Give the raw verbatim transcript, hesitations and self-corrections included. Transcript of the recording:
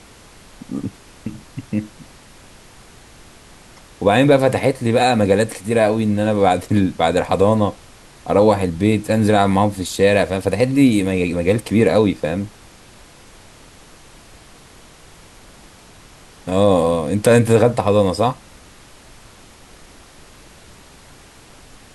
وبعدين بقى فتحت لي بقى مجالات كتيرة قوي ان انا بعد ال... بعد الحضانة اروح البيت انزل العب معاهم في الشارع، فاهم؟ فتحت لي مج- مجال كبير قوي، فاهم؟ اه. اه انت انت دخلت حضانة صح؟